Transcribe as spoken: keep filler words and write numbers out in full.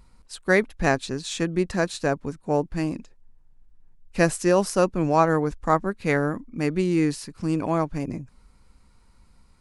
Scraped patches should be touched up with cold paint. Castile soap and water with proper care may be used to clean oil painting.